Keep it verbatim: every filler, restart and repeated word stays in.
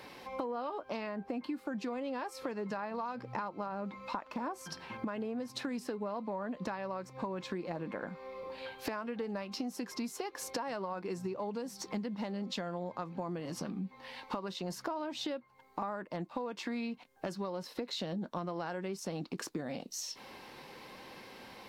Hello, and thank you for joining us for the Dialogue Out Loud podcast. My name is Teresa Wellborn, Dialogue's poetry editor. Founded in nineteen sixty-six, Dialogue is the oldest independent journal of Mormonism, publishing scholarship, art, and poetry, as well as fiction on the Latter-day Saint experience.